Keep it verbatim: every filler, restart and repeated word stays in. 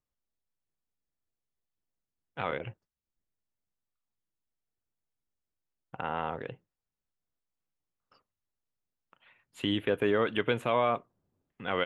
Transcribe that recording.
A ver. Ah, ok. Sí, fíjate, yo, yo pensaba, a ver.